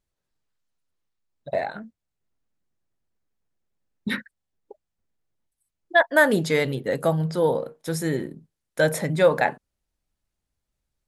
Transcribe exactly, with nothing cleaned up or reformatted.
对啊，那那你觉得你的工作就是的成就感